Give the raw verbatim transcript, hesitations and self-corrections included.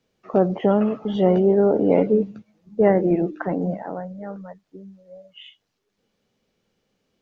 kwa john, jayiro yari yarirukanye abanyamadini benshi